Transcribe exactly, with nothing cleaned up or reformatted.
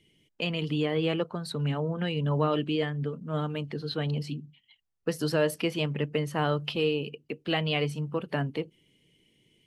en el día a día lo consume a uno y uno va olvidando nuevamente sus sueños y pues tú sabes que siempre he pensado que planear es importante